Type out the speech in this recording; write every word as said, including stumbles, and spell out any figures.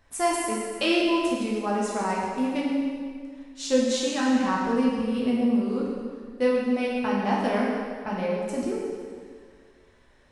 Cest is able to do what is right, even should she unhappily be in a mood that would make another unable to do.